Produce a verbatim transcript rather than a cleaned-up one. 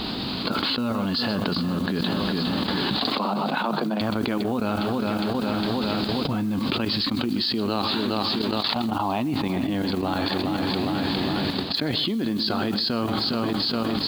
The fur on his head doesn't look good. good. But how can they ever get water, water, water, water, water when the place is completely sealed off? Sealed off, sealed off. I don't know how anything in here is alive, alive, alive, alive. It's very humid inside, so, so, it's, so, it's,